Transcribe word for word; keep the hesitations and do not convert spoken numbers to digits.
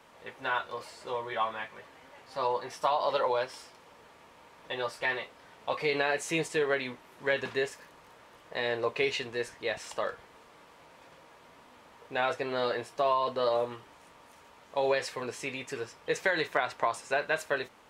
If not, it'll, it'll read automatically. So install other O S and it'll scan it. Okay, now it seems to already read the disk. And location disk, yes, start. Now it's gonna install the um, O S from the C D to the. It's fairly fast process. That that's fairly.